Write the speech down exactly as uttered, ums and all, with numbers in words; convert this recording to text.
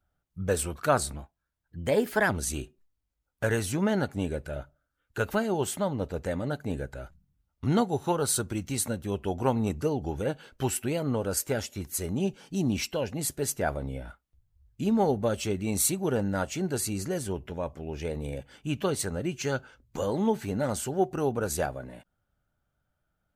Безотказно. Дейв Рамзи. Резюме на книгата. Каква е основната тема на книгата? Много хора са притиснати от огромни дългове, постоянно растящи цени и нищожни спестявания. Има обаче един сигурен начин да се излезе от това положение и той се нарича пълно финансово преобразяване.